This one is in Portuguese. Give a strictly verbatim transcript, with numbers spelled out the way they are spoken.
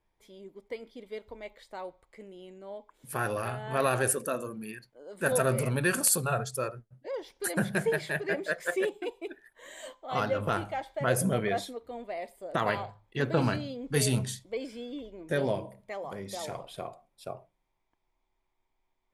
contigo, tenho que ir ver como é que está o pequenino. Vai lá, vai lá ver se ele está a dormir. Deve Vou estar a ver. dormir e ressonar a história. Esperemos que sim, esperemos que sim. Olha, Olha, fica à vá, espera mais de uma uma vez. próxima conversa. Está bem, Tá? Um eu também. beijinho, Pedro. Beijinhos. Beijinho, Até beijinho. logo. Até logo, Beijo, até tchau, logo. tchau, tchau.